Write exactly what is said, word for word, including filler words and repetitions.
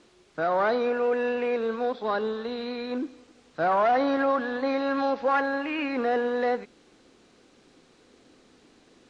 فويل للمصلين فويل للمصلين الذين